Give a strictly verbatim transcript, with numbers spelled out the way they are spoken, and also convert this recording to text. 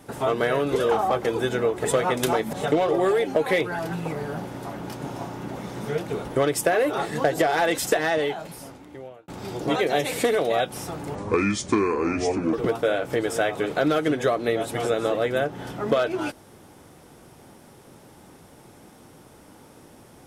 on my own little fucking digital, so I can do my... You want worried? Okay. You want ecstatic? I got ecstatic. You want... You, can, I, you know what? I used to... I used to... With uh, famous actors. I'm not going to drop names because I'm not like that, but...